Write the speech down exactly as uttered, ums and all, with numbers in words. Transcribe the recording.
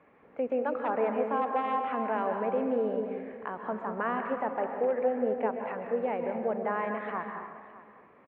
จริงๆต้องขอเรียนให้ทราบว่าทางเราไม่ได้มีความสามารถที่จะไปพูดเรื่องนี้กับทางผู้ใหญ่เบื้องบนได้นะคะ